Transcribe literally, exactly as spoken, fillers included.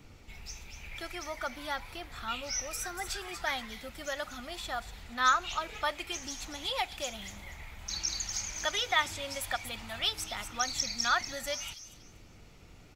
क्योंकि वो कभी आपके भावों को समझ ही नहीं पाएंगे, क्योंकि वो लोग हमेशा नाम और पद के बीच में ही अटके रहेंगे। Kabir Das in this couplet narrates that one should not visit